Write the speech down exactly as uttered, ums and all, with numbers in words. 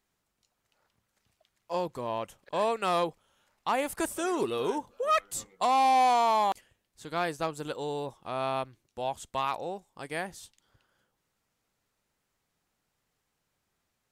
Oh god. Oh no. Eye of Cthulhu? What? Oh! So guys, that was a little um, boss battle, I guess.